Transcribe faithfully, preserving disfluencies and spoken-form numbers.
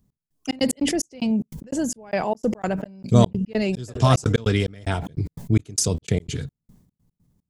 And it's interesting. This is why I also brought up in well, the beginning. There's a possibility it may happen. We can still change it.